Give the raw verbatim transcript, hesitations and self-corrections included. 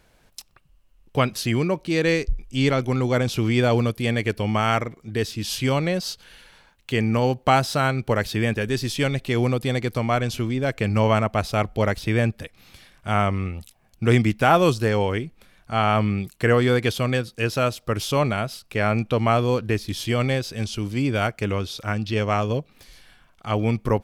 cuando, si uno quiere ir a algún lugar en su vida, uno tiene que tomar decisiones que no pasan por accidente. Hay decisiones que uno tiene que tomar en su vida que no van a pasar por accidente. Um, los invitados de hoy, um, creo yo de que son es, esas personas que han tomado decisiones en su vida que los han llevado a un propósito